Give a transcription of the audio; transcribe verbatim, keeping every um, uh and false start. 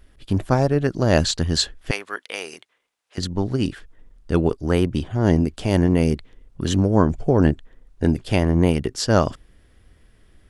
He confided at last to his favorite aide his belief that what lay behind the cannonade was more important than the cannonade itself.